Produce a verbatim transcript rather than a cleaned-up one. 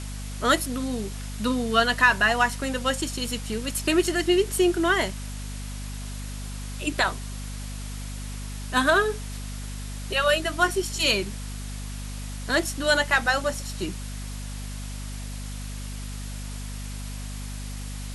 Antes do, do ano acabar, eu acho que eu ainda vou assistir esse filme. Esse filme é de dois mil e vinte e cinco, não é? Então. Aham. Uhum. Eu ainda vou assistir ele. Antes do ano acabar, eu vou assistir.